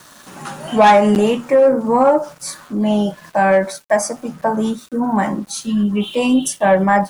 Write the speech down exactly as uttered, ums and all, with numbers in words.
While later works make her specifically human, she retains her magic.